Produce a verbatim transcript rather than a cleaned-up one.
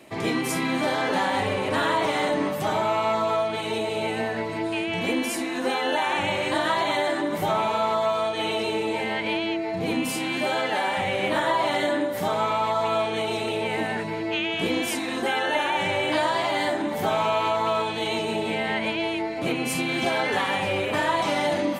Into the light I am falling. Into the light I am falling. Into the light I am falling. Into the light I am falling. Into the light I am